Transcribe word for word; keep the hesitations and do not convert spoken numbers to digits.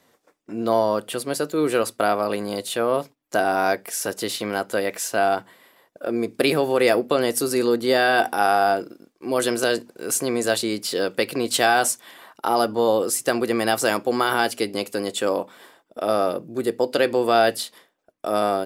No, čo sme sa tu už rozprávali niečo, tak sa teším na to, jak sa mi prihovoria úplne cudzí ľudia a môžem za- s nimi zažiť pekný čas, alebo si tam budeme navzájom pomáhať, keď niekto niečo uh, bude potrebovať. Uh,